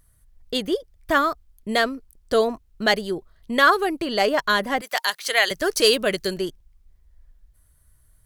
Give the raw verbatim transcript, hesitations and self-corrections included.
ఇది థ, నం, థోమ్ మరియు నా వంటి లయ ఆధారిత అక్షరాలతో చేయబడుతుంది.